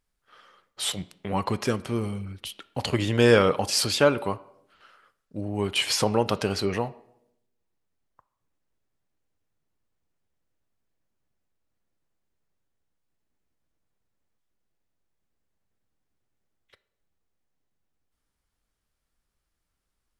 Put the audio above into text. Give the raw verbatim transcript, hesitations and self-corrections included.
sont, ont un côté un peu, euh, tu- entre guillemets, euh, antisocial, quoi. Où euh, tu fais semblant de t'intéresser aux gens.